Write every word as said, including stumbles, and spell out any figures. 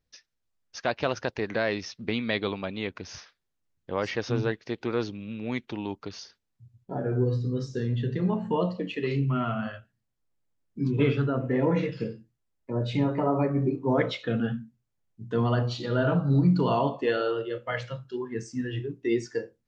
Aquelas catedrais bem megalomaníacas. Eu acho essas Sim. arquiteturas muito loucas. Cara, eu gosto bastante. Eu tenho uma foto que eu tirei em uma igreja da Bélgica. Ela tinha aquela vibe bem gótica, né? Então ela, ti- ela era muito alta e a, e a parte da torre, assim, era gigantesca.